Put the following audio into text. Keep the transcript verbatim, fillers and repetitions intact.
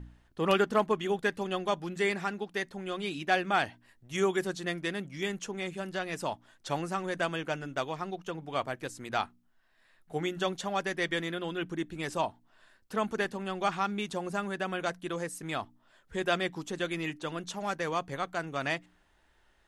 도널드 트럼프 미국 대통령과 문재인 한국 대통령이 이달 말 뉴욕에서 진행되는 유엔 총회 현장에서 정상회담을 갖는다고 한국 정부가 밝혔습니다. 고민정 청와대 대변인은 오늘 브리핑에서 트럼프 대통령과 한미 정상회담을 갖기로 했으며 회담의 구체적인 일정은 청와대와 백악관 간에